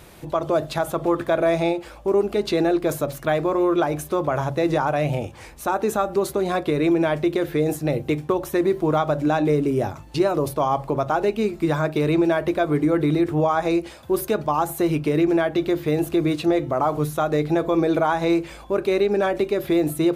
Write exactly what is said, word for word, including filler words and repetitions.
पर तो अच्छा सपोर्ट कर रहे हैं और उनके चैनल के सब्सक्राइबर और लाइक्स तो बढ़ाते जा रहे हैं। साथ ही साथ दोस्तों यहाँ कैरी मिनाटी के फैंस ने टिकटॉक से भी पूरा बदला ले लिया। जी हाँ दोस्तों, आपको बता दें कि यहाँ कैरी मिनाटी का वीडियो डिलीट हुआ है, उसके बाद से ही कैरी मिनाटी के फैंस के बीच में एक बड़ा गुस्सा देखने को मिल रहा है और कैरी मिनाटी के फैंस ये